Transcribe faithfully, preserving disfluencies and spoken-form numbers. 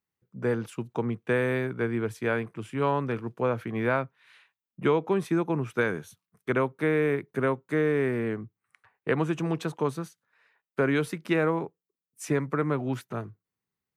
del subcomité de diversidad e inclusión, del grupo de afinidad. Yo coincido con ustedes. Creo que, creo que hemos hecho muchas cosas, pero yo sí quiero, siempre me gusta